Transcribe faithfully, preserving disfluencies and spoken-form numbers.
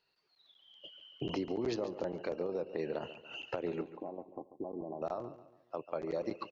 Dibuix del trencador de pedra, per il·lustrar l'especial de Nadal al periòdic